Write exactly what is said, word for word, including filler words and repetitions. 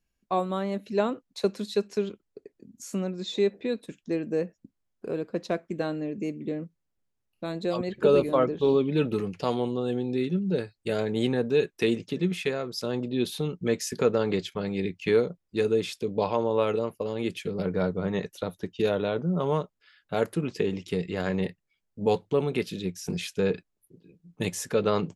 Almanya filan çatır çatır sınır dışı yapıyor Türkleri de. Öyle kaçak gidenleri diye biliyorum. Bence Amerika da Afrika'da farklı gönderir. olabilir durum. Tam ondan emin değilim de. Yani yine de tehlikeli bir şey abi. Sen gidiyorsun Meksika'dan geçmen gerekiyor. Ya da işte Bahamalardan falan geçiyorlar galiba. Hani etraftaki yerlerden ama her türlü tehlike. Yani botla mı geçeceksin işte Meksika'dan